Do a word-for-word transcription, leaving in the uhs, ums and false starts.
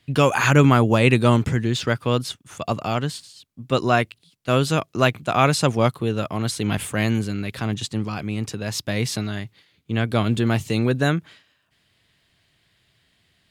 go out of my way to go and produce records for other artists, but like those are like the artists I've worked with are honestly my friends, and they kind of just invite me into their space, and I, you know, go and do my thing with them.